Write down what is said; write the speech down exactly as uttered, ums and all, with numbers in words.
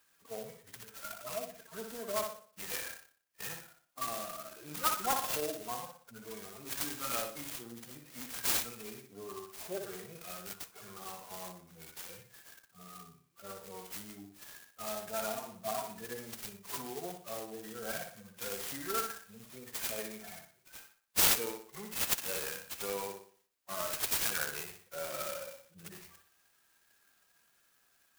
公平平等啊。然后可是现在的话也呃，你知道什么好吗？那个就是那个第十集提出的那个 recording 呃那个 um uh or you uh got out and about and did anything cool uh where you're at and uh, here anything exciting happened. So uh, so uh Saturday uh